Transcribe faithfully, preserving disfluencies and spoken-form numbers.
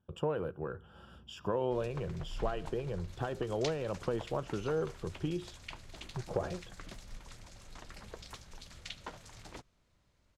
a toilet where scrolling and swiping and typing away in a place once reserved for peace and quiet.